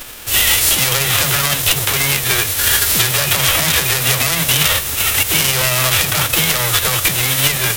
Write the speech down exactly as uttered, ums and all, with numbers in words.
Il y aurait simplement une petite poignée de, de dates en France, c'est-à-dire moins de dix, et on en fait partie, on va savoir que des milliers de,